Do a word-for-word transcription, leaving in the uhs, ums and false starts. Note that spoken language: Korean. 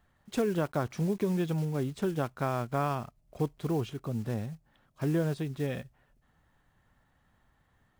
이철 작가, 중국 경제 전문가 이철 작가가 곧 들어오실 건데 관련해서 이제